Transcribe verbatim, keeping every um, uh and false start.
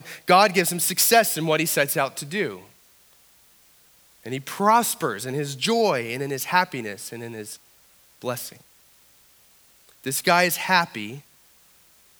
God gives him success in what he sets out to do. And he prospers in his joy and in his happiness and in his blessing. This guy is happy